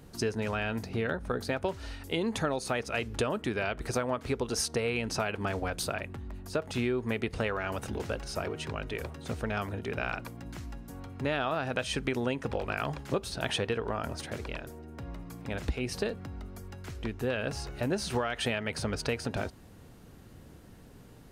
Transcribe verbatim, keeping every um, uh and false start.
Disneyland here, for example. Internal sites, I don't do that because I want people to stay inside of my website. It's up to you. Maybe play around with it a little bit, decide what you want to do. So for now, I'm going to do that. Now, that should be linkable now. Whoops, actually I did it wrong. Let's try it again. I'm going to paste it, do this, and this is where actually I make some mistakes sometimes.